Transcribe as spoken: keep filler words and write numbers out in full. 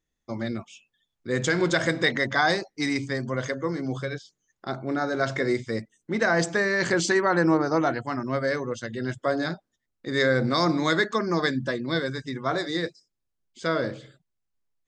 o menos. De hecho, hay mucha gente que cae y dice, por ejemplo, mi mujer es ah, una de las que dice, mira, este jersey vale nueve dólares, bueno, nueve euros aquí en España. Y dice, no, nueve con noventa y nueve, es decir, vale diez, ¿sabes?